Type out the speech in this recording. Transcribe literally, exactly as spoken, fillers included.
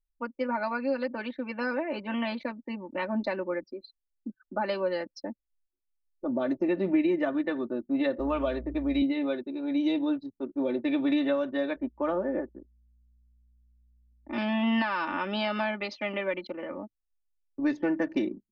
সত্যি ভাগাভাগি হলে তোরই সুবিধা হবে, এই জন্য এইসব তুই এখন চালু করেছিস। ভালোই বোঝা যাচ্ছে। তো বাড়ি থেকে তুই বেরিয়ে যাবিটা কোথায়? তুই যে এতবার বাড়ি থেকে বেরিয়ে যাই বাড়ি থেকে বেরিয়ে যাই বলছিস, তোর কি বাড়ি থেকে বেরিয়ে যাওয়ার জায়গা ঠিক করা হয়ে গেছে? উম না, আমি আমার বেস্ট ফ্রেন্ডের বাড়ি চলে যাব। বেস্ট ফ্রেন্ডটা কে?